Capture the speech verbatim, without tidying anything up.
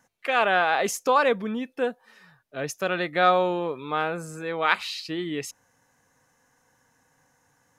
Cara, a história é bonita, a história é legal, mas eu achei esse